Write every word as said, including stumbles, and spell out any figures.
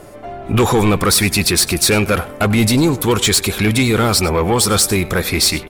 Духовно-просветительский центр объединил творческих людей разного возраста и профессий.